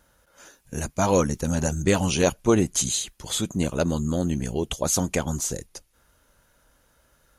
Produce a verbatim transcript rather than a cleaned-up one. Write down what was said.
La parole est à Madame Bérengère Poletti, pour soutenir l'amendement numéro trois cent quarante-sept.